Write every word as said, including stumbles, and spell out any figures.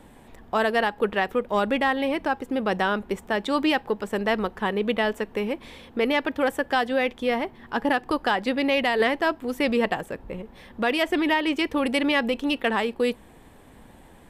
और अगर आपको ड्राई फ्रूट और भी डालने हैं तो आप इसमें बादाम, पिस्ता, जो भी आपको पसंद है, मखाने भी डाल सकते हैं। मैंने यहाँ पर थोड़ा सा काजू ऐड किया है। अगर आपको काजू भी नहीं डालना है तो आप उसे भी हटा सकते हैं। बढ़िया से मिला लीजिए। थोड़ी देर में आप देखेंगे कढ़ाई कोई